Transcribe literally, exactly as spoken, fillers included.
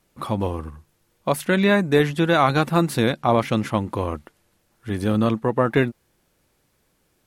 খবর অস্ট্রেলিয়ায় দেশজুড়ে আঘাত হানছে আবাসন সংকট। রিজিওনাল প্রপার্টির